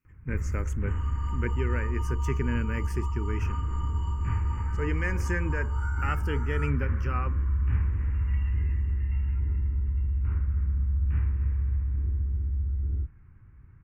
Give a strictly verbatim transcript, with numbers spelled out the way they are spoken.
That sucks, but but you're right. It's a chicken and an egg situation. So you mentioned that after getting that job,